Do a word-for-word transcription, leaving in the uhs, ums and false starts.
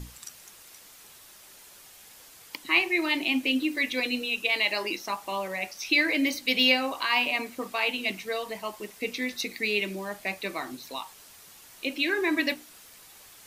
Hi everyone, and thank you for joining me again at Elite Softball R X. Here in this video, I am providing a drill to help with pitchers to create a more effective arm slot. If you remember the